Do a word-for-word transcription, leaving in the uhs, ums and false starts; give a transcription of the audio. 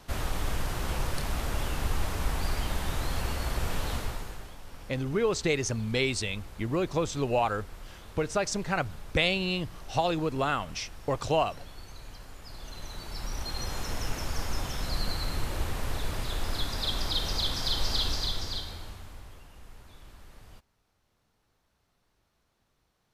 And the real estate is amazing. You're really close to the water, but it's like some kind of banging Hollywood lounge or club.